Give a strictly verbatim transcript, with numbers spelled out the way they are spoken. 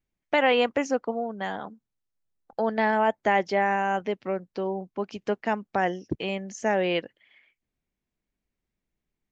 Pero ahí empezó como una, una batalla de pronto un poquito campal en saber